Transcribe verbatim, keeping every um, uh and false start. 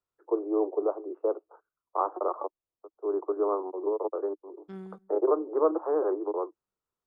كل يوم كل واحد يشير عشرة خمسة ستوري كل يوم عن الموضوع، وبعدين إمم. يعني دي برضه دي برضه حاجة غريبة برضه.